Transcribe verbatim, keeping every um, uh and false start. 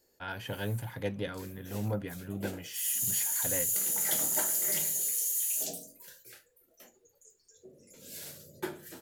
آه، شغالين في الحاجات دي، او ان اللي هم بيعملوه ده مش مش حلال.